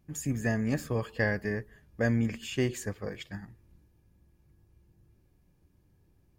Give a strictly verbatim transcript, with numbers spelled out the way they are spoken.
سیب زمینی سرخ کرده و میلک شیک سفارش دهم.